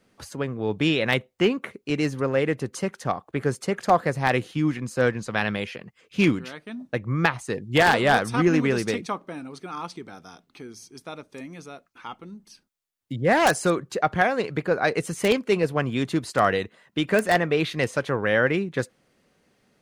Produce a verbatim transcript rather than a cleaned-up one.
swing will be. And I think it is related to TikTok because TikTok has had a huge insurgence of animation. Huge. You reckon? Like massive. Yeah, yeah. What's really, really big. TikTok ban. I was going to ask you about that because is that a thing? Has that happened? Yeah, so t- apparently, because I, it's the same thing as when YouTube started, because animation is such a rarity, just